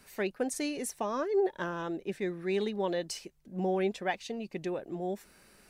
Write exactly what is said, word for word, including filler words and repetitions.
frequency is fine. Um, if you really wanted more interaction, you could do it more